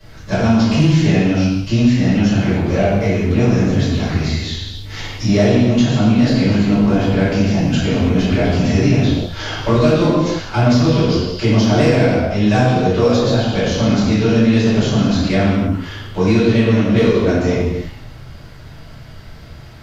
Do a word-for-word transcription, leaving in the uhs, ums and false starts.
Tardamos quince años, quince años en recuperar el empleo de antes de la crisis. Y hay muchas familias que no es que no puedan esperar quince años, que no pueden esperar quince días. Por lo tanto, a nosotros, que nos alegra el dato de todas esas personas, cientos de miles de personas que han podido tener un empleo durante